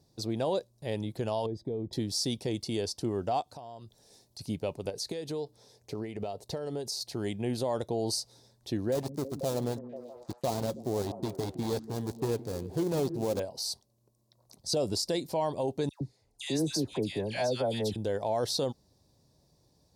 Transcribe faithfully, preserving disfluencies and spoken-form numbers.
as we know it. And you can always go to c k t s tour dot com to keep up with that schedule, to read about the tournaments, to read news articles, to register for tournaments, to sign up for a C K T S membership, and who knows what else. So the State Farm Open is this weekend. As I mentioned, there are some